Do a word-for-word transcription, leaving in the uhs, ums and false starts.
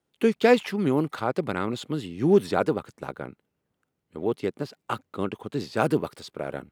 تُہۍ کیٛازِ چھِو میون كھاتہٕ بناونس منز یوٗت زیادٕ وقت لاگان ؟ مےٚ ووت ییٚتنس اكھ گنٹہٕ كھۄتہٕ زیادٕ وقتس پراران۔